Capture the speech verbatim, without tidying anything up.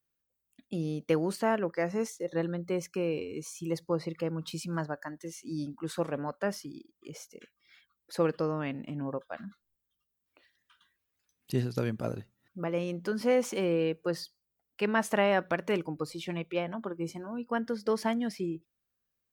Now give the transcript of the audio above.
y te gusta lo que haces, realmente es que sí les puedo decir que hay muchísimas vacantes, y incluso remotas, y este, sobre todo en, en Europa, ¿no? Sí, eso está bien padre. Vale, entonces, eh, pues, ¿qué más trae aparte del Composition A P I, no? Porque dicen, uy, ¿cuántos? Dos años y